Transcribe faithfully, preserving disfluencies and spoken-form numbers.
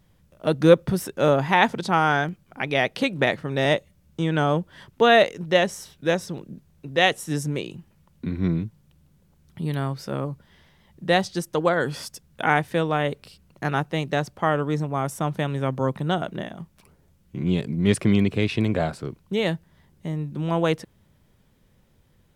a good uh, half of the time I got kickback from that, you know. But that's that's that's just me. Mm-hmm. You know, so that's just the worst. I feel like, and I think that's part of the reason why some families are broken up now. Yeah, miscommunication and gossip. Yeah, and one way to